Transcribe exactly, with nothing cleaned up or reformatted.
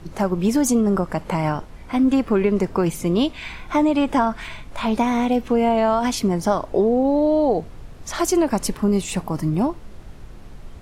하고 미소 짓는 것 같아요. 한디 볼륨 듣고 있으니 하늘이 더 달달해 보여요 하시면서 오 사진을 같이 보내주셨거든요.